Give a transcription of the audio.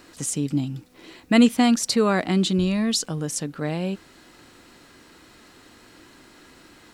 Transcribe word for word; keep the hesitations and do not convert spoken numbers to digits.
this evening. Many thanks to our engineers, Alyssa Gray,